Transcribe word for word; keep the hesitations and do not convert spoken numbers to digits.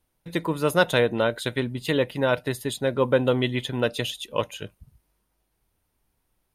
Krytyków zaznacza jednak, że wielbiciele kina artystycznego będą mieli czym nacieszyć oczy